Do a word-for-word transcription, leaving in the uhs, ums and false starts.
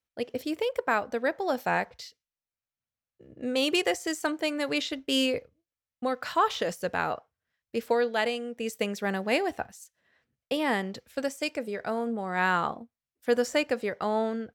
Like, if you think about the ripple effect, maybe this is something that we should be more cautious about before letting these things run away with us. And for the sake of your own morale, for the sake of your own